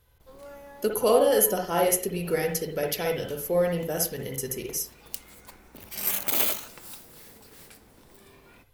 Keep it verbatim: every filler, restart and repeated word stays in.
The quota is the highest to be granted by China to foreign investment entities.